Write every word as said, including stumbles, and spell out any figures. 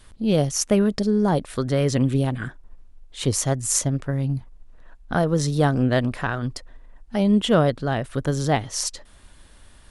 "Yes, they were delightful days in Vienna," she said, simpering. "I was young then, Count. I enjoyed life with a zest."